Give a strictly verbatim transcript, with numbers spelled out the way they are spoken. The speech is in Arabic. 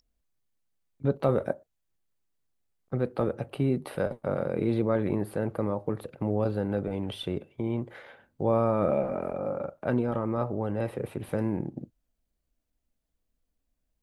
بالطبع. بالطبع أكيد، فيجب على الإنسان كما قلت الموازنة بين الشيئين، وأن يرى ما هو نافع في الفن.